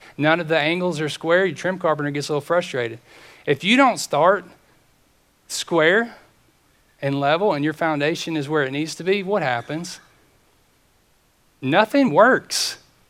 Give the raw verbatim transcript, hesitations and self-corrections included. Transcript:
None of the angles are square. Your trim carpenter gets a little frustrated. If you don't start square and level and your foundation is where it needs to be, what happens? Nothing works.